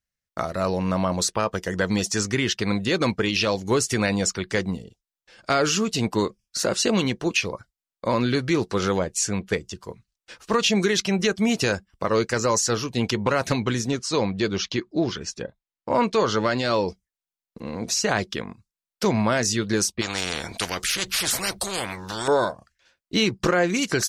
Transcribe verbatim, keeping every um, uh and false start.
Орал он на маму с папой, когда вместе с Гришкиным дедом приезжал в гости на несколько дней. А Жутеньку совсем и не пучило. Он любил пожевать синтетику. Впрочем, Гришкин дед Митя порой казался Жутеньке братом-близнецом дедушки Ужастя. Он тоже вонял всяким. То мазью для спины, то вообще чесноком. И правительство